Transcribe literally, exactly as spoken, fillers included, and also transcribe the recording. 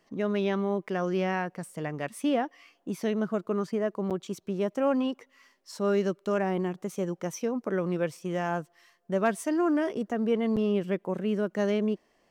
Yo me llamo Claudia Castellán García y soy mejor conocida como Chispillatronic. Soy doctora en Artes y Educación por la Universidad de Barcelona y también en mi recorrido académico